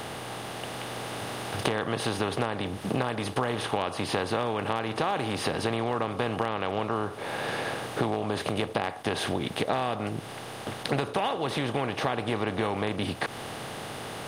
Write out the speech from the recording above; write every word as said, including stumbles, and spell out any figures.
Garrett misses those nineties Brave squads, he says. Oh, and hotty toddy, he says. Any word on Ben Brown? I wonder who Ole Miss can get back this week. Um, the thought was he was going to try to give it a go. Maybe he could.